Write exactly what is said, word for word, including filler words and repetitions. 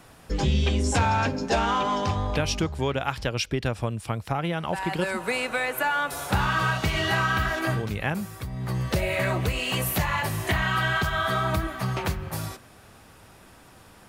Das Stück wurde acht Jahre später von Frank Farian aufgegriffen. Boney M.